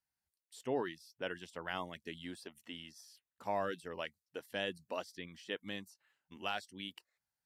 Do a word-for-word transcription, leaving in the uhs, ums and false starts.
stories that are just around like the use of these cards or like the feds busting shipments. Last week,